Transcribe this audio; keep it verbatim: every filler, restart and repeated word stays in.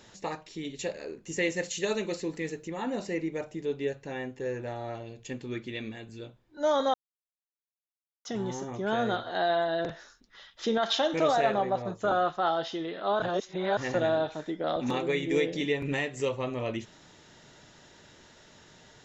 stacchi, cioè ti sei esercitato in queste ultime settimane o sei ripartito direttamente da centodue chili e mezzo? No, no, ogni Ah, ok. settimana. eh, fino a Però cento sei erano arrivato. abbastanza facili, ora inizia a essere Eh, faticoso, ma quei due quindi chili e mezzo fanno la differenza.